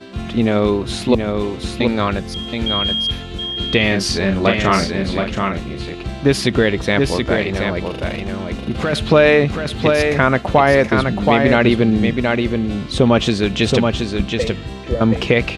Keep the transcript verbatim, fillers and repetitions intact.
you know, slow, you know, thing on its thing on its dance and electronic and electronic music. This is a great example. This is a great example of that. You know, like you press play, press play. It's kind of quiet. Kind of quiet. Maybe not even, maybe not even so much as a just so much as a just a drum kick.